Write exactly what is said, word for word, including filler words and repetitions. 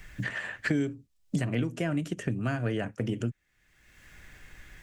คืออย่างไอ้ลูกแก้วนี้คิดถึงมากเลยอยากไปดีดลูก